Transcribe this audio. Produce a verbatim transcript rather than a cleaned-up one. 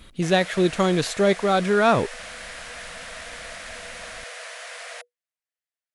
He's actually trying to strike Roger out.